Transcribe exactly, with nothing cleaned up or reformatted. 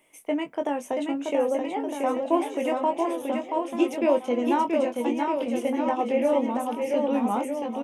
İstemek kadar saçma bir şey olabilir mi? Sen koskoca patronsun. Git bir otele, ne yapacaksın, ne yapacaksın? Senin de haberi olmaz, kimse duymaz.